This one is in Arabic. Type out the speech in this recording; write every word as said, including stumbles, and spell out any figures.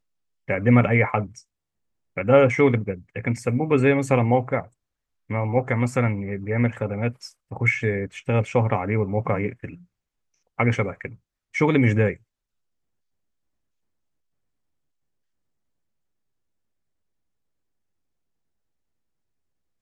تقدمها لاي حد. فده شغل بجد. لكن السبوبه زي مثلا موقع، ما موقع مثلا بيعمل خدمات، تخش تشتغل شهر عليه والموقع يقفل، حاجه شبه كده، شغل مش دايم.